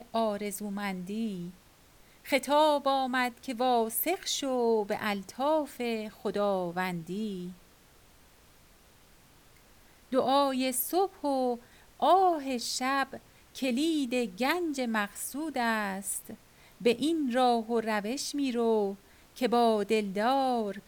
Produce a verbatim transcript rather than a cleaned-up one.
آرزومندی. خطاب آمد که واثق شو به الطاف خداوندی. دعای صبح و آه شب کلید گنج مقصود است. به این راه و روش می رو که با دلدار